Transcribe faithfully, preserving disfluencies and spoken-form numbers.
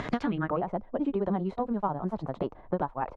Now tell me, my boy, I said, what did you do with the money you stole from your father on such and such date? The bluff worked.